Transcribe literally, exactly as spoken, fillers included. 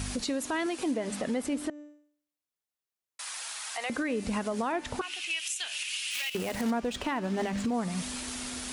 but she was finally convinced that Missy and agreed to have a large quantity of soot ready at her mother's cabin the next morning.